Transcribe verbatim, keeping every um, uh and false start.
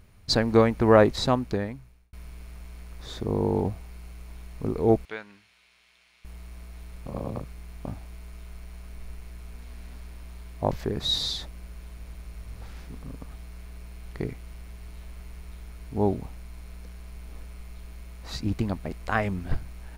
So I'm going to write something. So we'll open uh, uh, Office. Okay. Whoa. It's eating up my time.